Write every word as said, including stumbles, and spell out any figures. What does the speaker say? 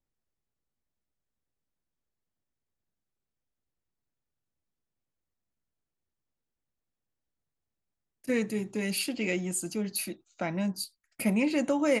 对对对，是这个意思，就是去，反正肯定是都会